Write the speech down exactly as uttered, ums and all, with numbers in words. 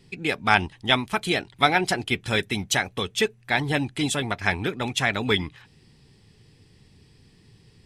địa bàn nhằm phát hiện và ngăn chặn kịp thời tình trạng tổ chức cá nhân kinh doanh mặt hàng nước đóng chai đóng bình